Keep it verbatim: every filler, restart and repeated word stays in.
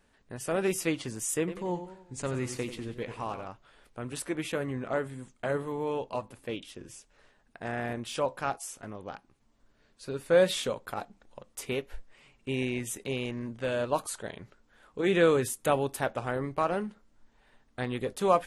Now some of these features are simple and some of these features are a bit harder, but I'm just going to be showing you an over overall of the features and shortcuts and all that. So the first shortcut or tip is in the lock screen. All you do is double tap the home button and you get two op